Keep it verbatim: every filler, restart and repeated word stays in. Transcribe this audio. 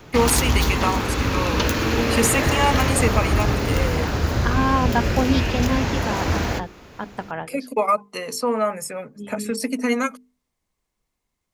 今日ついていけたんですけど、出席が何せ足りなくて。ああ、学校に行けない日があったあったからです結構あって、そうなんですよ。た出席足りなく